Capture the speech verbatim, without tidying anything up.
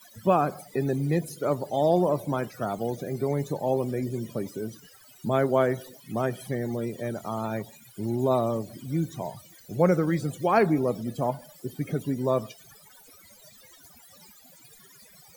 But in the midst of all of my travels and going to all amazing places, my wife, my family, and I love Utah. And one of the reasons why we love Utah is because we love